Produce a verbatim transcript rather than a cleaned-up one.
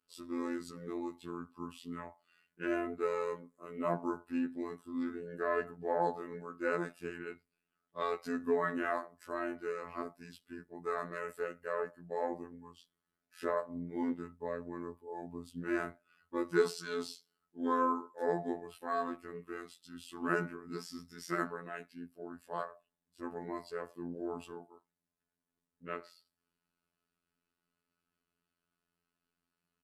civilians and military personnel. And uh, a number of people, including Guy Gabaldon, were dedicated uh, to going out and trying to hunt these people down. Matter of fact, Guy Gabaldon was shot and wounded by one of Oba's men. But this is where Oba was finally convinced to surrender. This is December nineteen forty-five, several months after the war's over. Next.